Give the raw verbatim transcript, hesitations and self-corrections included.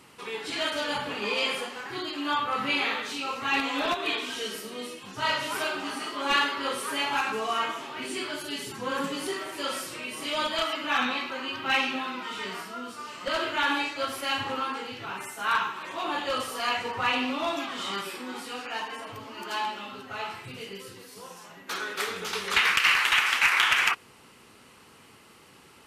Tira toda a frieza, tudo que não provém a Ti, ó Pai, em nome de Jesus. Pai, que o Senhor visita lá no Teu céu agora. Visita a sua esposa, visita os seus filhos. Senhor, dê o livramento ali, Pai, em nome de Jesus. Dê o livramento do Teu servo por onde ele passar. Honra Teu servo, Pai, em nome de Jesus. Senhor, agradeço a oportunidade em nome do Pai, do Filho e do Espírito Santo.